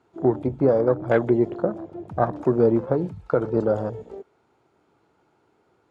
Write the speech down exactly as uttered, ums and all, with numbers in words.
O T P आएगा five digit का, आपको वेरीफाई कर देना है।